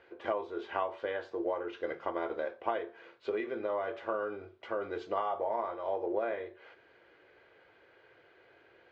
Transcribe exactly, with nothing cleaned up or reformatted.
It tells us how fast the water is going to come out of that pipe. So even though I turn turn this knob on all the way,